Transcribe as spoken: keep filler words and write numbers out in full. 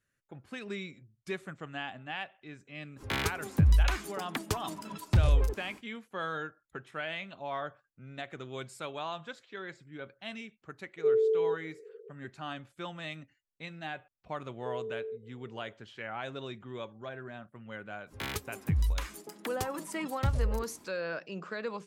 completely different from that, and that is in Paterson. That is where I'm from. So thank you for portraying our neck of the woods so well. I'm just curious if you have any particular stories from your time filming in that part of the world that you would like to share. I literally grew up right around from where that that takes place. Well, I would say one of the most uh, incredible